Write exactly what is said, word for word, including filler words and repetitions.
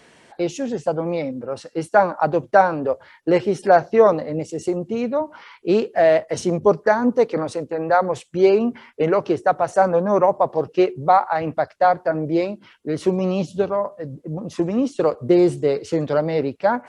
Esos Estados miembros están adoptando legislación en ese sentido y eh, es importante que nos entendamos bien en lo que está pasando en Europa porque va a impactar también el suministro, el suministro desde Centroamérica